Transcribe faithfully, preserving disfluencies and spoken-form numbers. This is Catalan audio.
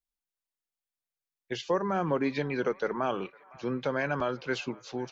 Es forma amb origen hidrotermal, juntament amb altres sulfurs.